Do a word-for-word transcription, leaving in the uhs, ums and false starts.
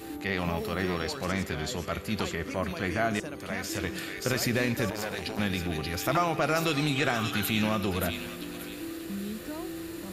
che è un autorevole esponente del suo partito, che è Forza Italia, per essere presidente della regione Liguria. Stavamo parlando di migranti fino ad ora.